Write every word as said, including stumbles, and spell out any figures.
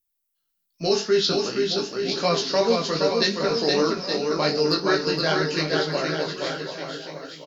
Most recently, Most recently he caused trouble for the Thin Controller by deliberately damaging his parts.